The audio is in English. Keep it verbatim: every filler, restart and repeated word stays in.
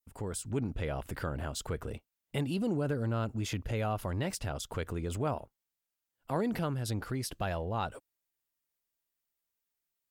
of course, wouldn't pay off the current house quickly, and even whether or not we should pay off our next house quickly as well. Our income has increased by a lot